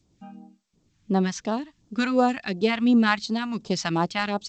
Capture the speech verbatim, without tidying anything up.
નમસ્કાર. ગુરુવાર અગિયારમી માર્ચના મુખ્ય સમાચાર આપ